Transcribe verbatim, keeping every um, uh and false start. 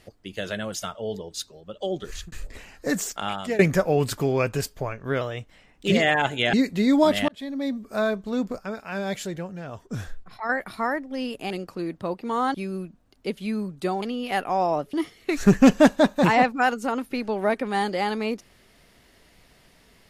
because I know it's not old, old school, but older school. It's um, getting to old school at this point, really. Do yeah, you, yeah. You, do you watch Man. much anime, uh, Blue? I, I actually don't know. Hard, hardly, and include Pokemon. You, if you don't any at all, I have had a ton of people recommend anime.